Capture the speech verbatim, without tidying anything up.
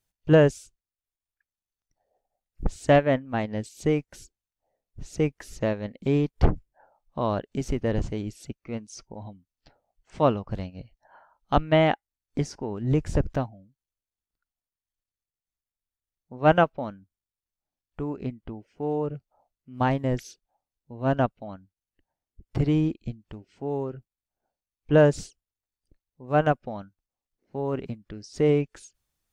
plus seven minus six, six seven eight, और इसी तरह से इस सीक्वेंस को हम फॉलो करेंगे। अब मैं इसको लिख सकता हूँ one upon two into four minus one upon three into four plus one upon four into six